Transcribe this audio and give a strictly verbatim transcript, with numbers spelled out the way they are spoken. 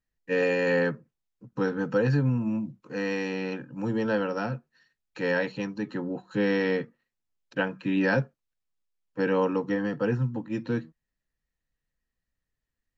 Eh, pues me parece mu- eh, muy bien la verdad que hay gente que busque tranquilidad, pero lo que me parece un poquito